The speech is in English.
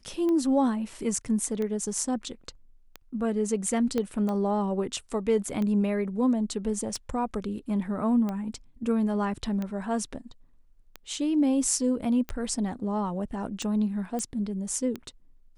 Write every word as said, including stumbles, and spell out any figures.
king's wife is considered as a subject, but is exempted from the law which forbids any married woman to possess property in her own right during the lifetime of her husband. She may sue any person at law without joining her husband in the suit.